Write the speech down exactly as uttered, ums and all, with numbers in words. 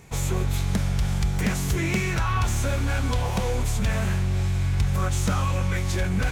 Ти свій осерне мовцне, почало мить